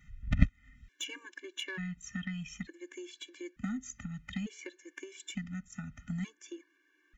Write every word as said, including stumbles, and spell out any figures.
Чем отличается Racer две тысячи девятнадцатого от Racer две тысячи двадцатого? Найти.